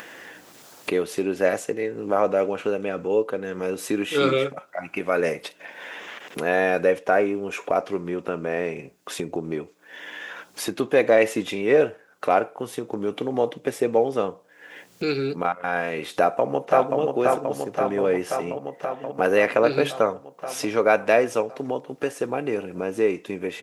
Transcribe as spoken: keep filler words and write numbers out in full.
Porque o Sirius S ele vai rodar algumas coisas da meia boca, né? Mas o Sirius X, uhum. a equivalente, é, deve estar aí uns quatro mil também, cinco mil. Se tu pegar esse dinheiro, claro que com cinco mil tu não monta um P C bonzão. Uhum. Mas dá pra montar dá alguma pra coisa montar, com cinco mil aí montar, sim. Montar, montar, mas aí é aquela uhum. questão. Se jogar dez, tu monta um P C maneiro. Mas e aí, tu investir